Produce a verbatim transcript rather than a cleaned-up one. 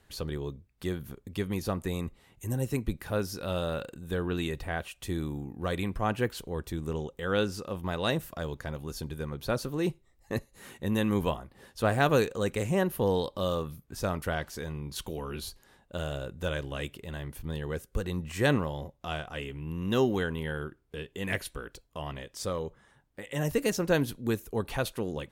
somebody will give give me something. And then I think because uh, they're really attached to writing projects or to little eras of my life, I will kind of listen to them obsessively and then move on. So I have a like a handful of soundtracks and scores uh, that I like and I'm familiar with. But in general, I, I am nowhere near an expert on it. So, and I think I sometimes with orchestral like